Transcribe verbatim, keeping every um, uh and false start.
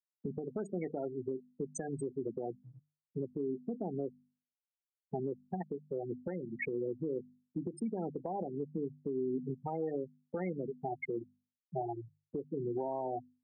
And so the first thing it does is it, it sends it to the blood. And if we click on this, on this packet, or on the frame, actually, right here, you can see down at the bottom, this is the entire frame that it captured, um, just in the raw